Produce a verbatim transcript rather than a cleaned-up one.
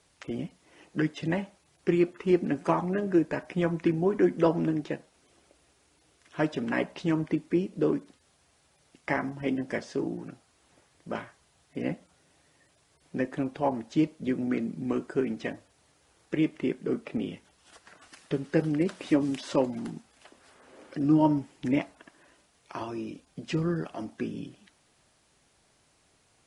thì đôi chân này priệp thiệp là con nó người ta nhom ti mũi đôi đông nâng chân hai chấm này nhom ti pí đôi cam hay nâng cà su bà thì đấy nơi không thom chết dùng mình mơ khơi chân priệp thiệp đôi kia tâm tâm nít nhom sông nuông nè oi dulអំពី